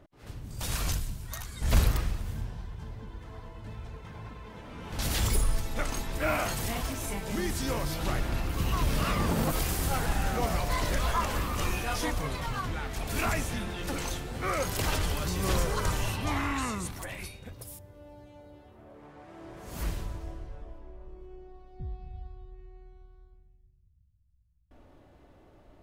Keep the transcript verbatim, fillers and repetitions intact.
Meteor strike! Triple rising! Spray!